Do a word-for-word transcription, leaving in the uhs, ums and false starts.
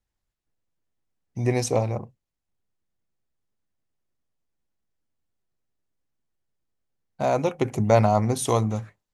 اديني سؤال يلا. آه ضرب التبانة يا عم، إيه السؤال ده؟